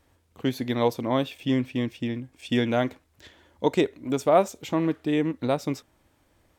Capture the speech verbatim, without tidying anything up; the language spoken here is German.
Grüße gehen raus von euch. Vielen, vielen, vielen, vielen Dank. Okay, das war's schon mit dem. Lasst uns